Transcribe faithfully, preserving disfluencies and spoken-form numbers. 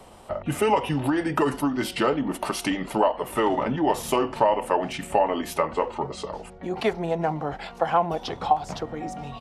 You feel like you really go through this journey with Christine throughout the film, and you are so proud of her when she finally stands up for herself. You give me a number for how much it costs to raise me.